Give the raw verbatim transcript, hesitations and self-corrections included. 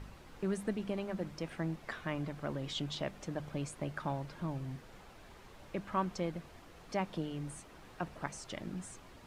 It was the beginning of a different kind of relationship to the place they called home. It prompted decades of questions.